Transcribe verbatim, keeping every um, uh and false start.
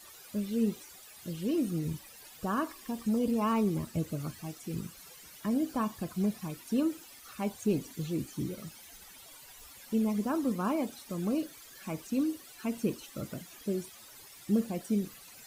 жить жизнью так, как мы реально этого хотим, а не так, как мы хотим хотеть жить ее. Иногда бывает, что мы хотим хотеть что-то, то есть мы хотим